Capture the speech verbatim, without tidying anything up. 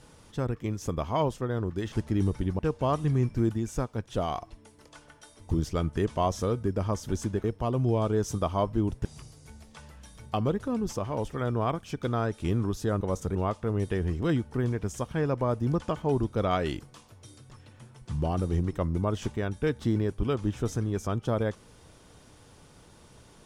චාරකයන් සඳහා ඕස්ට්‍රේලියානු දේශ කිරීම පිළිබඳ පාර්ලිමේන්තුවේදී සාකච්ඡා. කුයිස්ලන්තේ පාසල් දෙදහස් විසි දෙකේ පළමු වාරය සඳහා විවෘත. අමරිකානු සහ ඕස්ට්‍රේලියානු ආරක්ෂක නායකයින් රුසියානු වසරින් ආක්‍රමණයට එරෙහිව යුක්‍රේනයට සහාය ලබා දීම තහවුරු කරයි. මානව හිමිකම් විමර්ශකයන්ට චීනය තුළ විශ්වසනීය සංචාරයක්